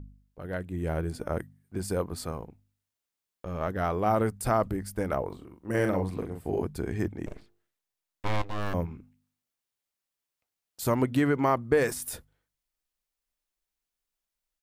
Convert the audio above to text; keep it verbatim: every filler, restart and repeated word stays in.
I gotta give y'all this uh, this episode. Uh, I got a lot of topics that I was man I was looking forward to hitting these. Um, so I'm gonna give it my best.